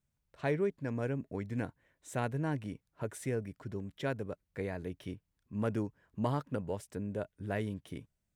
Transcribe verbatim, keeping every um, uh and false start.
ꯊꯥꯏꯔꯣꯏꯗꯅ ꯃꯔꯝ ꯑꯣꯏꯗꯨꯅ ꯁꯥꯙꯅꯥꯒꯤ ꯍꯛꯁꯦꯜꯒꯤ ꯈꯨꯗꯣꯡꯆꯥꯗꯕ ꯀꯌꯥ ꯂꯩꯈꯤ, ꯃꯗꯨ ꯃꯍꯥꯛꯅ ꯕꯣꯁꯇꯟꯗ ꯂꯥꯌꯦꯡꯈꯤ꯫